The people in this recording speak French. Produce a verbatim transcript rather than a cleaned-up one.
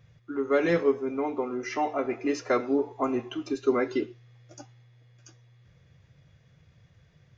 Le valet revenant dans le champ avec l'escabeau en est tout estomaqué.